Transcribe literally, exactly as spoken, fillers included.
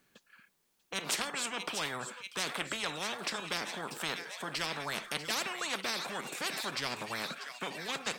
in terms of a player that could be a long-term backcourt fit for Ja Morant. And not only a backcourt fit for Ja Morant, but one that